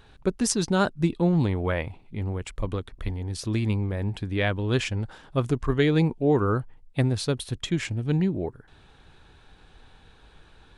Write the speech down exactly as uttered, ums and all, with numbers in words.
But this is not the only way in which public opinion is leading men to the abolition of the prevailing order and the substitution of a new order.